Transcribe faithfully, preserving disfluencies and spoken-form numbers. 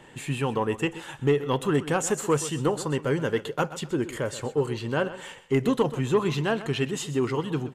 diffusion dans l'été, mais dans tous les cas, cette fois-ci, non, c'en est pas une, avec un petit peu de création originale, et d'autant plus originale que j'ai décidé aujourd'hui de vous